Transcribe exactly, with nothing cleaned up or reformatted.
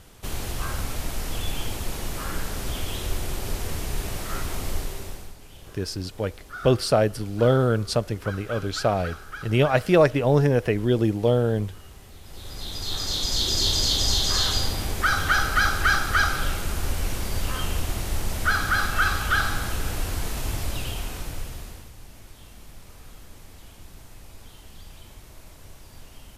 This is like both sides learn something from the other side. And the I feel like the only thing that they really learned